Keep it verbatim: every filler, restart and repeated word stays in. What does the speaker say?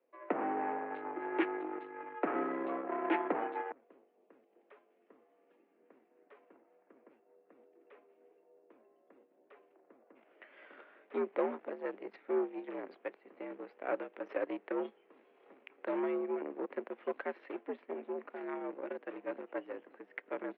Então, rapaziada, esse foi o vídeo, mano. Espero que vocês tenham gostado, rapaziada. Então, tamo aí, mano. Vou tentar focar cem por cento no canal agora, tá ligado, rapaziada? Com esse equipamento